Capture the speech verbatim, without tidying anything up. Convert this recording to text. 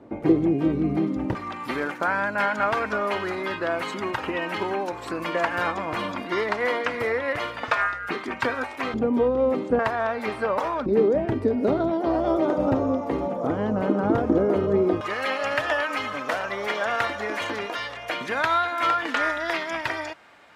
You will find another way that you can go ups and down. Yeah, yeah. But you trust in the Most High is the only way to go. Find another region, valley of the sea.